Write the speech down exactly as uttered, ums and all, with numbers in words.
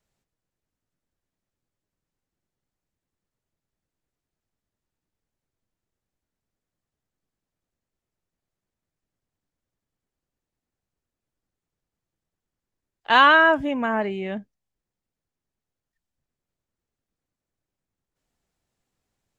Ave Maria.